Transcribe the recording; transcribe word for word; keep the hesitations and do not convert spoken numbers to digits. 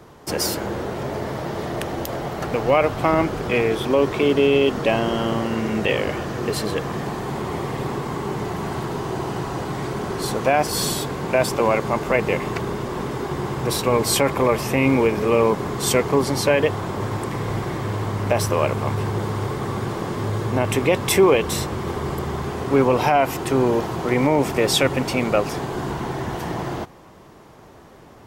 The water pump is located down there. This is it. So that's that's the water pump right there. This little circular thing with little circles inside it. That's the water pump. Now to get to it, we will have to remove the serpentine belt.